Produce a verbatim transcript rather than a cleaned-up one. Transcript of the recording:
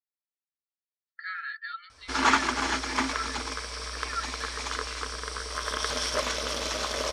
Cara, eu não tenho